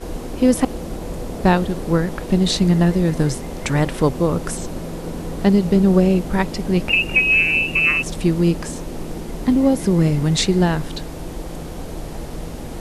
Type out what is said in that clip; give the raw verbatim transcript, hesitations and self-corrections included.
He was out of work finishing another of those dreadful books, and had been away practically the last few weeks, and was away when she left.